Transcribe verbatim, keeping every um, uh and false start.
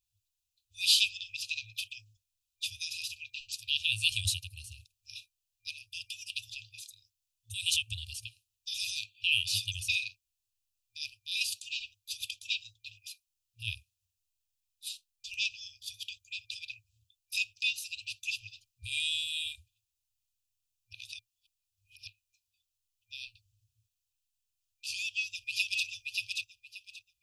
美味しいものを見つけたので、ちょっと紹介させてもらったんですけど。はい、ぜひ教えてください。はい。あの、ど、どこにでございますか？コーヒーショップなんですか？はいはい。はい、知ってます。あの、アイスクリーム、ソフトクリームってあります。はい。それのソフトクリーム食べたのも、絶品すぎてびっくりしました。へぇー。皆さん、あの、牛乳がめちゃめちゃ、めちゃめちゃ、めちゃめちゃ、